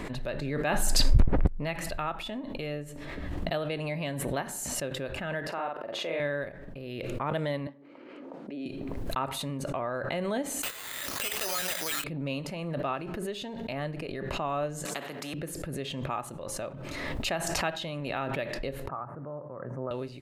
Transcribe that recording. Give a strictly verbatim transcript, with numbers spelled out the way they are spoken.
but do your best. Next option is elevating your hands less, so to a countertop, a chair, a ottoman. The options are endless. Pick the one where you can maintain the body position and get your paws at the deepest position possible. So chest touching the object if possible, or as low as you